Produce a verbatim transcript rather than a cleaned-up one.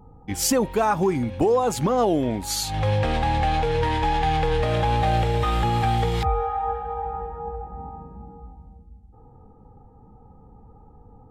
Seu carro em boas mãos.